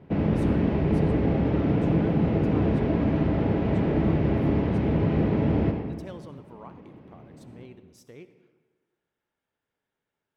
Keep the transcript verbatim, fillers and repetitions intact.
Details on the variety of products made in the state